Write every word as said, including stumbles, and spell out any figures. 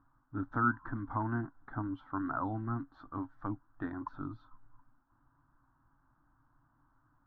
The third component comes from elements of folk dances.